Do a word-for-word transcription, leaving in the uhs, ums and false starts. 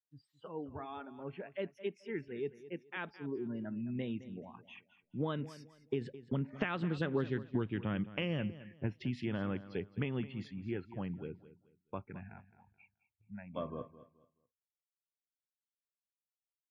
so raw and emotional. It's it's seriously, it's it's absolutely an amazing watch. Once is one thousand percent worth your worth your time. And as T C and I like to say, mainly T C, he has coined this buck and a half watch. Love it.